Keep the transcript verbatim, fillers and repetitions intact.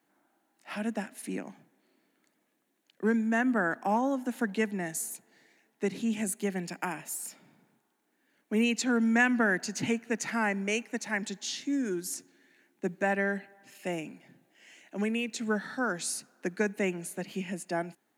How did that feel? Remember all of the forgiveness that he has given to us. We need to remember to take the time, make the time to choose the better thing. And we need to rehearse the good things that he has done.